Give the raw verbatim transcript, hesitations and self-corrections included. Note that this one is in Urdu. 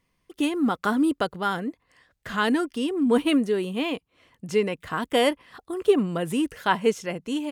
کہ مقامی پکوان کھانوں کی مہم جوئی ہیں جنہیں کھا کر ان کی مزید خواہش رہتی ہے۔